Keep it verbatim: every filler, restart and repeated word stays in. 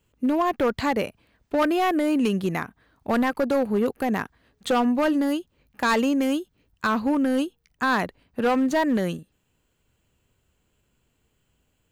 ᱱᱚᱣᱟ ᱴᱚᱴᱷᱟᱨᱮ ᱯᱚᱱᱭᱟ ᱱᱟᱹᱭ ᱞᱤᱸᱜᱤᱱᱟ, ᱚᱱᱟ ᱠᱚᱫᱚ ᱦᱩᱭᱩᱜ ᱠᱟᱱᱟ ᱪᱚᱢᱵᱚᱞ ᱱᱟᱹᱭ, ᱠᱟᱹᱞᱤ ᱱᱟᱹᱭ, ᱟᱹᱦᱩ ᱱᱟᱹᱭ ᱟᱨ ᱨᱚᱢᱡᱟᱱ ᱱᱟᱹᱭ ᱾